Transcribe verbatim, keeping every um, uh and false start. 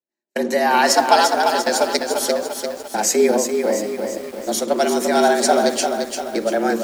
Frente a esas palabras, esos discursos vacíos, pues, nosotros ponemos encima de la mesa los hechos y ponemos